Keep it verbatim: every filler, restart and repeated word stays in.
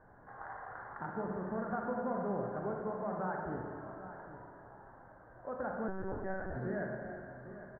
A construtora já concordou, acabou de concordar aqui. Outra coisa que eu quero dizer